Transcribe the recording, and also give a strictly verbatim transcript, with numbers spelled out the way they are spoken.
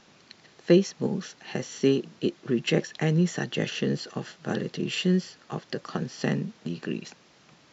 Facebook has said it rejects any suggestions of violations of the consent decrees